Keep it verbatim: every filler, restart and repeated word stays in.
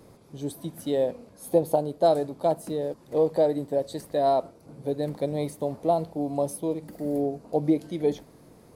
justiție, sistem sanitar, educație, oricare dintre acestea vedem că nu există un plan cu măsuri, cu obiective și